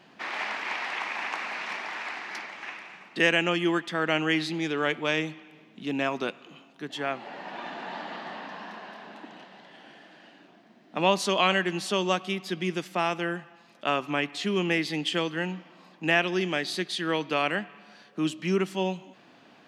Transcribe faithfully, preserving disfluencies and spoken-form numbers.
Dad, I know you worked hard on raising me the right way. You nailed it. Good job. I'm also honored and so lucky to be the father of my two amazing children, Natalie, my six-year-old daughter, who's beautiful,